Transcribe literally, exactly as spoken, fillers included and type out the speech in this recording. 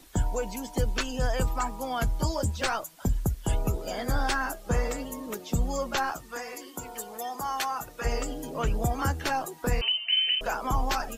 Would you still be here if I'm going through a drought? You in a hot, babe. What you about, babe? You just want my heart, babe. Or you want my clout, babe. Got my heart.